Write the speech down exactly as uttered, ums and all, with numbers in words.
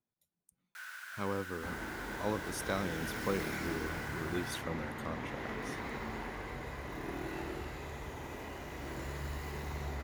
However, all of the Stallions players were released from their contracts.